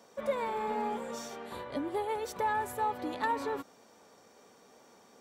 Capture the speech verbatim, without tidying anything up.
Dich im Licht, das auf die Asche